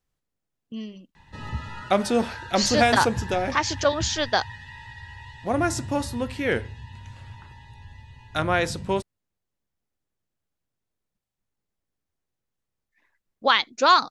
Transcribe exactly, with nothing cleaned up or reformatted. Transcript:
嗯，I'm too I'm too 是的，handsome to die. 它是中式的。What am I supposed to look here? Am I supposed? 碗状。